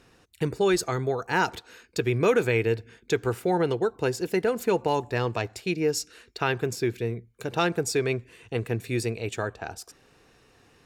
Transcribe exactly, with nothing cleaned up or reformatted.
Employees are more apt to be motivated to perform in the workplace if they don't feel bogged down by tedious, time-consuming, time-consuming, and confusing H R tasks.